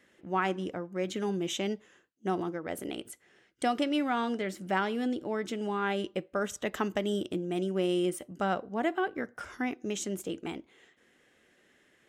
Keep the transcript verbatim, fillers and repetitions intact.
why the original mission no longer resonates. Don't get me wrong, there's value in the origin why. It birthed a company in many ways, but what about your current mission statement?